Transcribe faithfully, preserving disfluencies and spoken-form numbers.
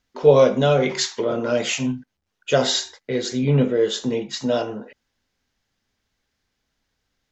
required no explanation, just as the universe needs none.